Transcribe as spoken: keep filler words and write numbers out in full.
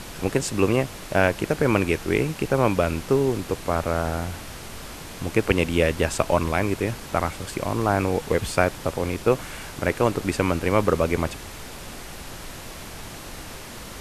Mungkin sebelumnya uh, kita payment gateway, kita membantu untuk para mungkin penyedia jasa online gitu ya, transaksi online, website ataupun itu, mereka untuk bisa menerima berbagai macam